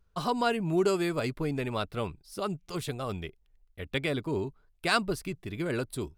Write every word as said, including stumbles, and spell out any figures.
మహమ్మారి మూడో వేవ్ అయిపొయిందని మాత్రం సంతోషంగా ఉంది. ఎట్టకేలకు క్యాంపస్కి తిరిగి వెళ్ళొచ్చు.